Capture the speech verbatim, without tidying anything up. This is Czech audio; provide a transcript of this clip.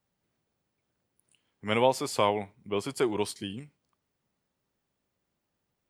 Jmenoval se Saul, byl sice urostlý,